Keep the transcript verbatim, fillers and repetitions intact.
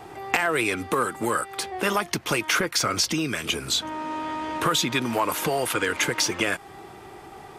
Ari and Bert worked. They liked to play tricks on steam engines. Percy didn't want to fall for their tricks again.